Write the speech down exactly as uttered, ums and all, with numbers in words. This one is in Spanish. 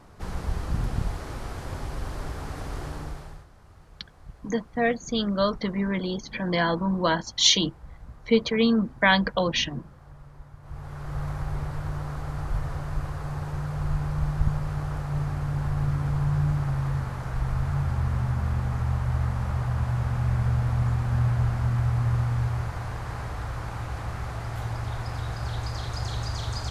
The third single to be released from the album was "She", featuring Frank Ocean.